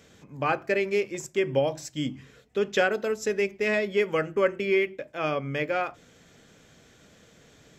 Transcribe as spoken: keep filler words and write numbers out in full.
बात करेंगे इसके बॉक्स की, तो चारों तरफ से देखते हैं ये वन ट्वेंटी एट मेगा